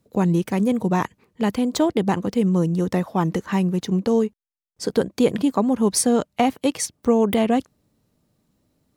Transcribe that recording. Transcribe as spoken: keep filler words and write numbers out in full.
Quản lý cá nhân của bạn là then chốt để bạn có thể mở nhiều tài khoản thực hành với chúng tôi. Sự thuận tiện khi có một hộp sơ ép ích Pro Direct.